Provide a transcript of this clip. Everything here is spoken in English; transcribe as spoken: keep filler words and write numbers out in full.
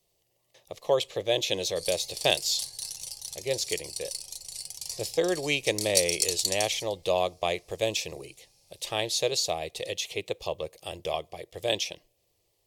Of course, prevention is our best defense against getting bit. The third week in May is National Dog Bite Prevention Week, a time set aside to educate the public on dog bite prevention.